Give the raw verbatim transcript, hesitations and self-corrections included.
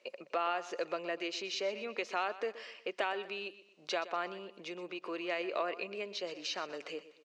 बास बांग्लादेशी शहरियों के साथ इतालवी, जापानी, जनूबी कोरियाई और इंडियन शहरी शामिल थे।